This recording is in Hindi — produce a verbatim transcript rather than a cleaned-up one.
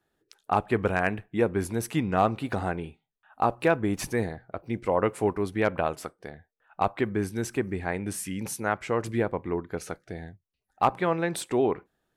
आपके ब्रांड या बिजनेस की नाम की कहानी, आप क्या बेचते हैं, अपनी प्रोडक्ट फोटोज भी आप डाल सकते हैं। आपके बिजनेस के बिहाइंड द सीन स्नैपशॉट्स भी आप अपलोड कर सकते हैं। आपके ऑनलाइन स्टोर,